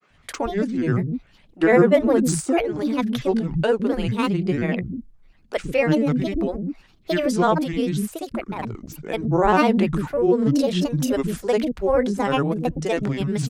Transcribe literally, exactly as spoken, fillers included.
twentieth year, Durbin would certainly have killed him openly had he dared. But fearing the people, he resolved to use secret methods and bribed a cruel magician to afflict poor Desire with a deadly misfortune.